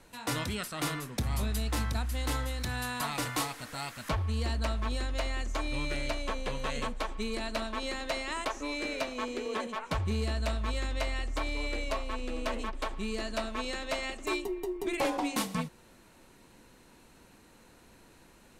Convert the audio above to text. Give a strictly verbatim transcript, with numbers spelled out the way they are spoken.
Novinha sarrando no pau. Oi, vem que tá fenomenal. Taca, taca, taca. E a novinha vem assim. E a novinha vem assim. E a novinha vem assim. E a novinha vem assim.